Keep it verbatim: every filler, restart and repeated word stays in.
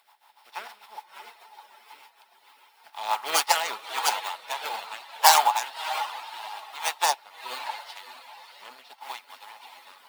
我觉得以后可以啊，如果将来有机会的话，但是我们当然我还是希望就是因为在很多年前人们是通过以我的认识